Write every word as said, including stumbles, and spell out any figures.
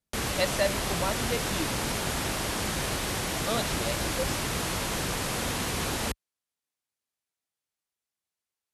recebe como adjetivo antes, né? Tipo assim.